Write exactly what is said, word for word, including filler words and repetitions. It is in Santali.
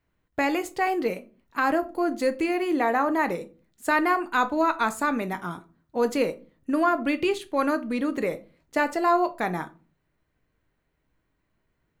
ᱯᱮᱞᱮᱥᱴᱟᱭᱤᱱ ᱨᱮ ᱟᱨᱚᱵ ᱠᱚ ᱡᱟᱹᱛᱤᱭᱟᱹᱨᱤ ᱞᱟᱲᱟᱣᱱᱟ ᱨᱮ ᱥᱟᱱᱟᱢ ᱟᱵᱚᱣᱟᱜ ᱟᱥᱟ ᱢᱮᱱᱟᱜᱼᱟ ᱚᱡᱮ ᱱᱚᱣᱟ ᱵᱨᱤᱴᱤᱥ ᱯᱚᱱᱚᱛ ᱵᱤᱨᱩᱫᱽ ᱨᱮ ᱪᱟᱪᱟᱞᱟᱣᱚᱜ ᱠᱟᱱᱟ ᱾